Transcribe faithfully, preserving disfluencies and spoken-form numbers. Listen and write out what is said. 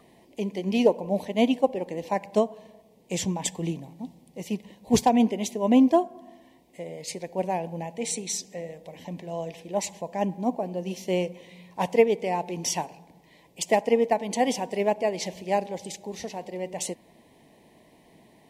entendido como un genérico, pero que de facto es un masculino, ¿no? Es decir, justamente en este momento, eh, si recuerdan alguna tesis, eh, por ejemplo, el filósofo Kant, ¿no?, cuando dice atrévete a pensar. Este atrévete a pensar es atrévete a desafiar los discursos, atrévete a ser.